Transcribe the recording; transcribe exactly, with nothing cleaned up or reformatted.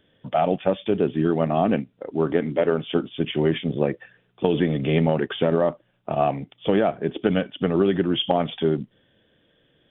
battle tested as the year went on, and we're getting better in certain situations like closing a game out, et cetera. Um, so yeah, it's been it's been a really good response to